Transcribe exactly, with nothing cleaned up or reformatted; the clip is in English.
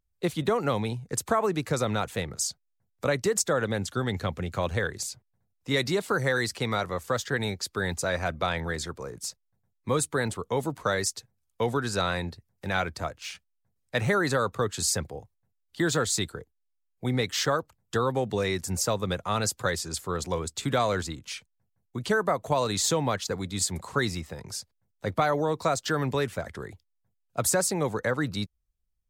If you don't know me, it's probably because I'm not famous. But I did start a men's grooming company called Harry's. The idea for Harry's came out of a frustrating experience I had buying razor blades. Most brands were overpriced, overdesigned, and out of touch. At Harry's, our approach is simple. Here's our secret. We make sharp, durable blades and sell them at honest prices for as low as two dollars each. We care about quality so much that we do some crazy things, like buy a world-class German blade factory. Obsessing over every detail